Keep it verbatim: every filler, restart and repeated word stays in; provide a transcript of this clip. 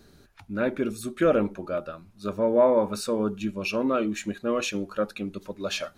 Najpierw z upiorem pogadam — zawołała wesoło dziwożona i uśmiechnęła się ukradkiem do Podlasiaka.